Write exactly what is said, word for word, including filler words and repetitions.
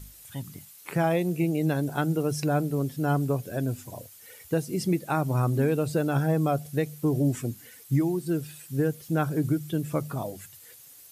Fremde. Kain ging in ein anderes Land und nahm dort eine Frau. Das ist mit Abraham, der wird aus seiner Heimat wegberufen. Josef wird nach Ägypten verkauft.